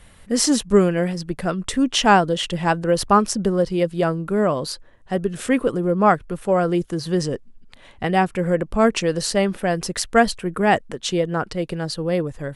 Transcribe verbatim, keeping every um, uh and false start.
Missus Bruner has become too childish to have the responsibility of young girls, had been frequently remarked before Aletha's visit, and after her departure the same friends expressed regret that she had not taken us away with her.